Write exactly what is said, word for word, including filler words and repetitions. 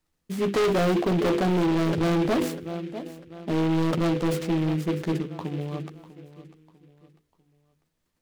Si te das cuenta también las rampas, hay unas rampas que no se como